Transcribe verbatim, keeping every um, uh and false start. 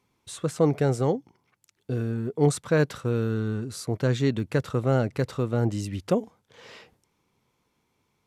soixante-quinze ans. Euh, onze prêtres euh, sont âgés de quatre-vingts à quatre-vingt-dix-huit ans.